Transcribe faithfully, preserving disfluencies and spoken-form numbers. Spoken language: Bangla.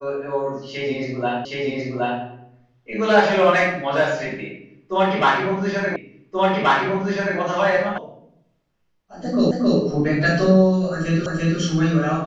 ওর সেই জিনিসগুলা সেই জিনিসগুলা এগুলো আসলে অনেক মজার স্মৃতি। তোমার কি বাকি বন্ধুদের সাথে তোমার কি বাকি বন্ধুদের সাথে কথা হয় এখন? আর দেখো দেখো খুব একটা তো যেহেতু যেহেতু সময় ওরাও